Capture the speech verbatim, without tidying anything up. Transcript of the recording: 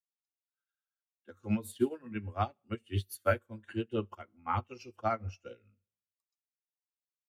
Der Kommission und dem Rat möchte ich zwei konkrete, pragmatische Fragen stellen.